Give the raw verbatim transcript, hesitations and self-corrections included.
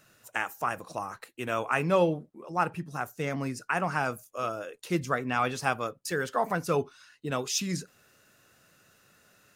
at five o'clock. You know, I know a lot of people have families. I don't have uh, kids right now. I just have a serious girlfriend. So, you know, she's